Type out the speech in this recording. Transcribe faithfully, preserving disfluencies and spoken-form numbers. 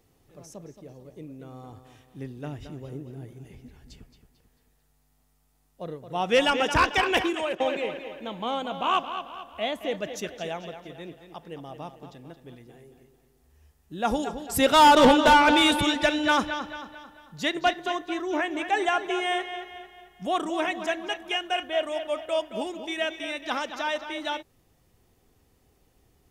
पर सब्र किया होगा, इन्ना लिल्लाहि व इन्ना इलैहि राजिऊन। और वावेला मचाकर नहीं रोए होंगे, ना माँ ना बाप। ऐसे बच्चे कयामत के दिन अपने माँ बाप को जन्नत में ले जाएंगे। लहू सिगारुहुम दामीसुल जन्नह, जिन बच्चों की रूहें निकल जाती हैं वो रूहें जन्नत के अंदर बेरोक टोक घूमती रहती हैं, जहां चाय पी जाती